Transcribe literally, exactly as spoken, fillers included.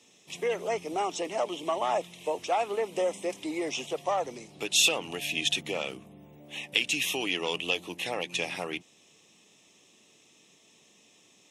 Spirit Lake in Mount Saint Helens is my life, folks. I've lived there fifty years. It's a part of me. But some refuse to go. eighty-four-year-old local character Harry